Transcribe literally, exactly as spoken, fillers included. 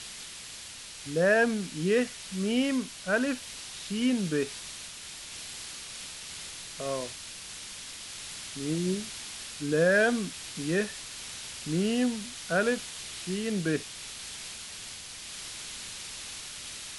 لام ي ميم ألف ش ب. اه ميم لام ي ميم ألف ش ب.